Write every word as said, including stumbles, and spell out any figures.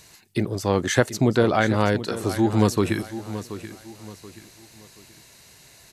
In unserer Geschäftsmodelleinheit versuchen wir solche